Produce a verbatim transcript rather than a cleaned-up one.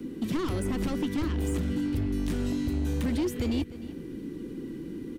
Cows have healthy calves. Reduce the need